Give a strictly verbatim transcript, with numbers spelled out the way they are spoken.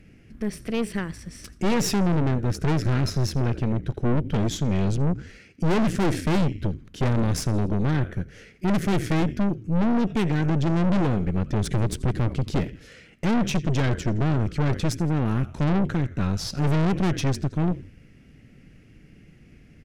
Das três raças. Esse é o monumento das três raças, esse moleque é muito culto, é isso mesmo. E ele foi feito, que é a nossa logomarca, ele foi feito numa pegada de lambe-lambe, Matheus, que eu vou te explicar o que, que é. É um tipo de arte urbana que o artista vai lá, cola um cartaz, aí vem outro artista com